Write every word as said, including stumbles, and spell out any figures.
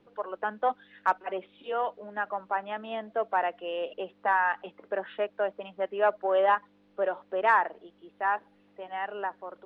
Por lo tanto, apareció un acompañamiento para que esta, este proyecto, esta iniciativa pueda prosperar y quizás tener la fortuna